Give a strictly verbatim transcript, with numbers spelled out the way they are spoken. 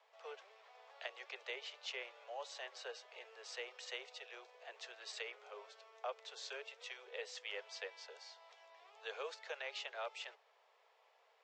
put, and you can daisy chain more sensors in the same safety loop and to the same host, up to thirty-two S V M sensors. The host connection option